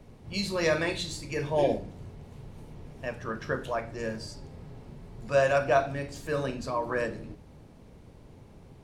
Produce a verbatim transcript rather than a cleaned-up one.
Usually I'm anxious to get home after a trip like this, but I've got mixed feelings already.